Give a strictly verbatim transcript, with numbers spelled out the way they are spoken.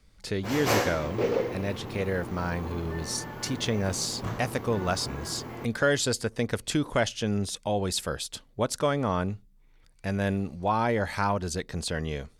To years ago, an educator of mine who was teaching us ethical lessons encouraged us to think of two questions always first. What's going on? And then why or how does it concern you?